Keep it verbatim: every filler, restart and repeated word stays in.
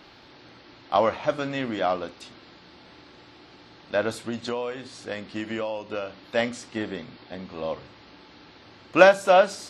our heavenly reality. Let us rejoice and give you all the thanksgiving and glory. Bless us